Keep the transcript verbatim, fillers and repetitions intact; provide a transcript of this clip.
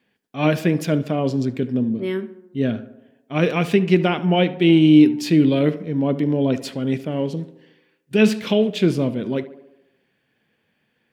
I think ten thousand is a good number. Yeah. Yeah. I, I think that might be too low. It might be more like twenty thousand. There's cultures of it. Like,